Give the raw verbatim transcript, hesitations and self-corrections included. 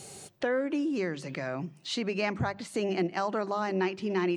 thirty years ago. She began practicing in elder law in nineteen ninety-two.